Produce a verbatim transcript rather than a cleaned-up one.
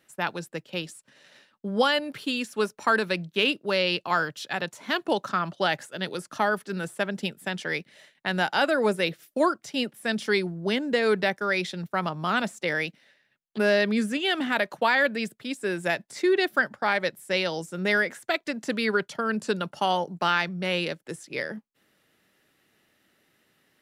that was the case. One piece was part of a gateway arch at a temple complex, and it was carved in the seventeenth century. And the other was a fourteenth century window decoration from a monastery. The museum had acquired these pieces at two different private sales, and they're expected to be returned to Nepal by May of this year.